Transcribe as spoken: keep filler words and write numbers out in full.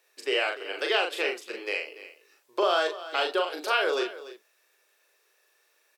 is the acronym. They gotta change the name. But I don't entirely